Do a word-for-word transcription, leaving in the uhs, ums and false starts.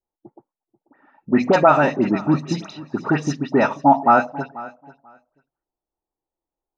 Des cabarets et des boutiques se précipitèrent en hâte.